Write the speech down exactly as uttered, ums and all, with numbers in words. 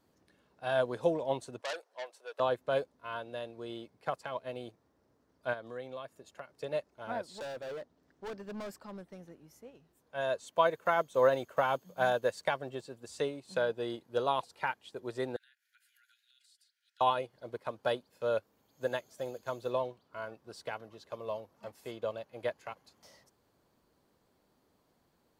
Uh, we haul it onto the boat, onto the dive boat, and then we cut out any uh, marine life that's trapped in it, uh, right. survey it. What are the most common things that you see? Uh, spider crabs or any crab. Mm-hmm. uh, they're scavengers of the sea, so mm-hmm. the, the last catch that was in the net before it got lost will die and become bait for the next thing that comes along, and the scavengers come along and feed on it and get trapped.